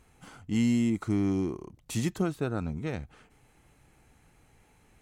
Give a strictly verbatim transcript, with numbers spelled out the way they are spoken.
이 그 디지털세라는 게